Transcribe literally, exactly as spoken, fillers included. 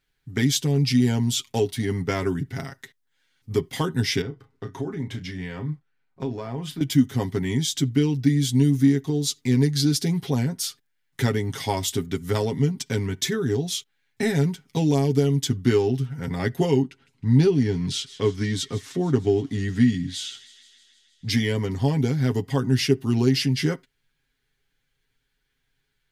based on G M's Ultium battery pack. The partnership, according to G M, allows the two companies to build these new vehicles in existing plants, cutting cost of development and materials, and allow them to build, and I quote, millions of these affordable E Vs. G M and Honda have a partnership relationship